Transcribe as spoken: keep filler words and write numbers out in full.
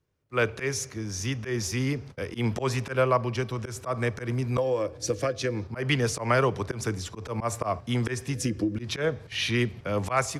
plătesc zi de zi, impozitele la bugetul de stat ne permit nouă să facem mai bine sau mai rău, putem să discutăm asta, investiții publice și vă asigur